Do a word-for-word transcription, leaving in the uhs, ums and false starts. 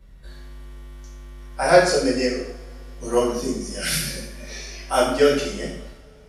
I heard so many wrong things here. I'm joking, eh?